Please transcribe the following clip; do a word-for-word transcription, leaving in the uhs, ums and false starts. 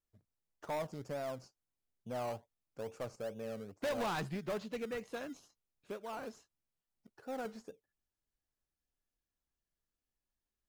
Carlton Towns, no, don't trust that man. Fit-wise, do, don't you think it makes sense? Fit-wise? God, I'm just...